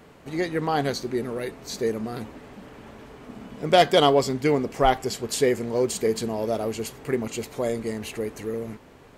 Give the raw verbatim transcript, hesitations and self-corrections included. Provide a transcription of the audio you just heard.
You get your mind has to be in the right state of mind. And back then I wasn't doing the practice with save and load states and all that. I was just pretty much just playing games straight through.